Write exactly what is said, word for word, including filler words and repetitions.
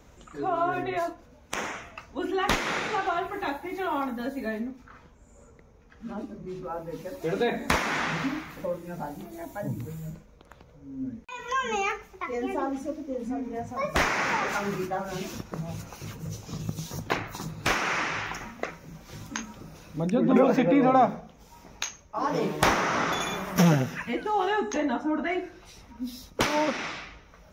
ਖਾੜਿਆ ਉਸਲਾ ਕਿੰਨਾ ਬਾਲ ਪਟਾਕੇ ਚਲਾਉਣ ਦਾ ਸੀਗਾ ਇਹਨੂੰ ਨਾ ਸੱਦੀ ਬਾਅਦ ਦੇਖਿਆ ਕਿਹੜੇ ਥੋੜੀਆਂ ਸਾਡੀਆਂ ਭੱਜੀ ਗਈਆਂ ਬਣਾਉਣੇ ਆ ਤਿੰਨ ਸਾਲ ਸੇ ਤੇ ਤਿੰਨ ਸਾਲ ਗਿਆ ਸਾਲ ਕੰਮ ਕੀਤਾ ਉਹਨਾਂ ਮੰਜੋ ਦੂਰ ਸਿੱਟੀ ਥੋੜਾ ਆ ਦੇ ਇਹ ਤਾਂ ਉਹਦੇ ਉੱਤੇ ਨਾ ਸੁੱਟਦੇ